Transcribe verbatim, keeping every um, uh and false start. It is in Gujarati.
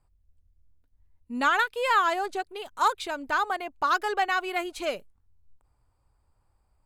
નાણાકીય આયોજકની અક્ષમતા મને પાગલ બનાવી રહી છે.